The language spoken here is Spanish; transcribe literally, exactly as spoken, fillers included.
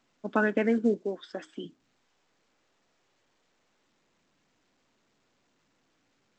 o para que queden jugosas así.